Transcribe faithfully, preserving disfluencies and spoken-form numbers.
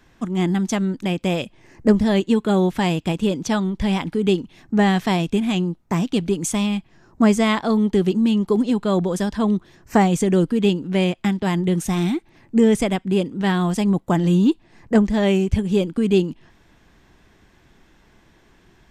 một nghìn năm trăm đài tệ, đồng thời yêu cầu phải cải thiện trong thời hạn quy định và phải tiến hành tái kiểm định xe. Ngoài ra, ông Từ Vĩnh Minh cũng yêu cầu Bộ Giao thông phải sửa đổi quy định về an toàn đường xá, đưa xe đạp điện vào danh mục quản lý, đồng thời thực hiện quy định